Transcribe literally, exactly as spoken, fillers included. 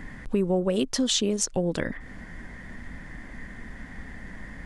We will wait till she is older.